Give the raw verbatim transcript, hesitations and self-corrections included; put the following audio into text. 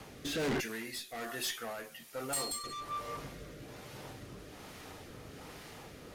Surgeries are described below.